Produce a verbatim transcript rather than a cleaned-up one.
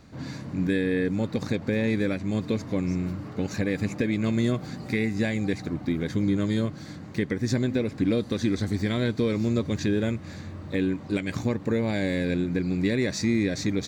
de MotoGP y de las motos con, con Jerez, este binomio que es ya indestructible, es un binomio que precisamente los pilotos y los aficionados de todo el mundo consideran el, la mejor prueba del, del mundial, y así, así lo